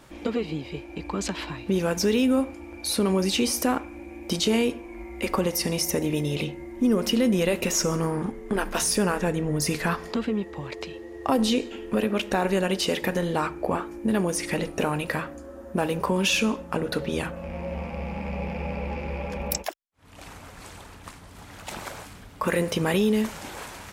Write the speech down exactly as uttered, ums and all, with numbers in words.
Dove vivi e cosa fai? Vivo a Zurigo, sono musicista, D J e collezionista di vinili. Inutile dire che sono un'appassionata di musica. Dove mi porti? Oggi vorrei portarvi alla ricerca dell'acqua nella musica elettronica, dall'inconscio all'utopia. Correnti marine,